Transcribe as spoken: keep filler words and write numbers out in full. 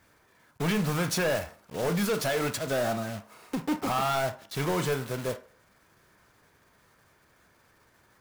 우린 도대체 어디서 자유를 찾아야 하나요? 아, 즐거우셔야 될 텐데.